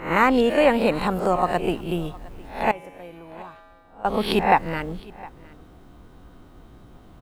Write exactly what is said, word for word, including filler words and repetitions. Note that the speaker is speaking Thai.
หน้านี้ก็ยังเห็นทำตัวปกติดีใครจะไปรู้อ่ะเราก็คิดแบบนั้น